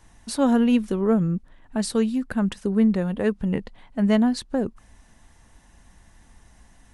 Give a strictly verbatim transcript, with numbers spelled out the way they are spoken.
I saw her leave the room. I saw you come to the window and open it, and then I spoke.